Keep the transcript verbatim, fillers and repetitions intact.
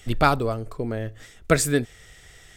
di Padoan come presidente.